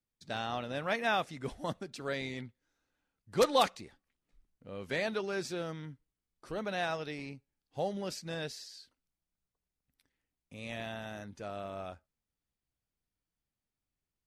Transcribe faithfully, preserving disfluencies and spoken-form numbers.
down. And then right now, if you go on the train, good luck to you. Uh, vandalism, criminality, homelessness, and uh,